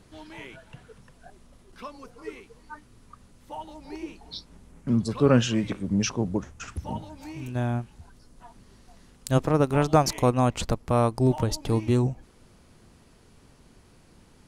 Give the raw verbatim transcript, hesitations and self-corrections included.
Зато раньше этих мешков больше. Да. Я, правда, гражданского одного что-то по глупости убил.